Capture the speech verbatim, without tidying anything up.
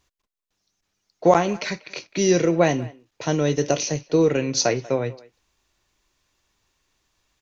Gwaen Cacgyrwen pan oedd y darlledwr yn saith oed.